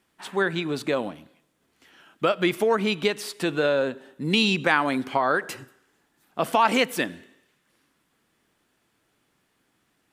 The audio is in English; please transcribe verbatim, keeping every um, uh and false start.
That's where he was going. But before he gets to the knee bowing part, a thought hits him.